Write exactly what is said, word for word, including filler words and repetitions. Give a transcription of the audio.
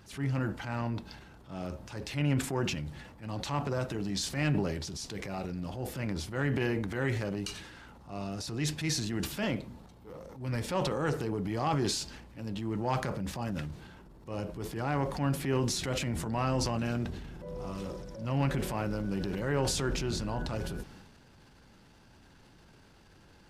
three hundred pound uh, titanium forging. And on top of that, there are these fan blades that stick out, and the whole thing is very big, very heavy. Uh, so these pieces, you would think, uh, when they fell to earth, they would be obvious and that you would walk up and find them. But with the Iowa cornfields stretching for miles on end, uh, no one could find them. They did aerial searches and all types of